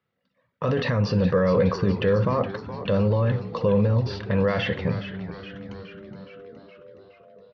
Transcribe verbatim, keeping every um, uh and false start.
Other towns in the borough include Dervock, Dunloy, Clowmills, and Rasharkin.